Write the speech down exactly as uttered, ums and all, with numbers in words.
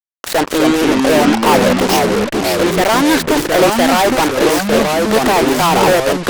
on ajoitus. Eli se rangaistus, eli se raipan isku, mikä ei saa ajoitettua